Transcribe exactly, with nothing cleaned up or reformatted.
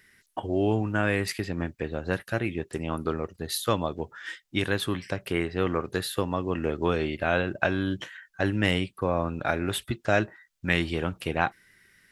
Hubo una vez que se me empezó a acercar y yo tenía un dolor de estómago y resulta que ese dolor de estómago, luego de ir al, al, al médico, a un- al hospital, me dijeron que era